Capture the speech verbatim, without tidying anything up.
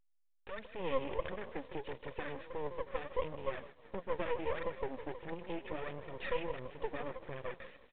Garcian also teaches design schools across India, who provide the artisans with three D drawings and training to develop products.